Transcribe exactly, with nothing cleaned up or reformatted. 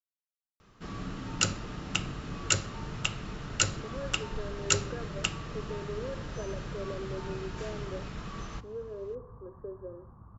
Museveni